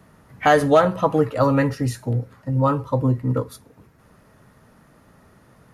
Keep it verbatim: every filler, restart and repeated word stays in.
Has one public elementary school and one public middle school.